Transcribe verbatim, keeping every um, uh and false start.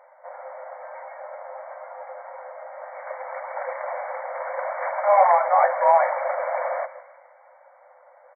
Oh, nice right.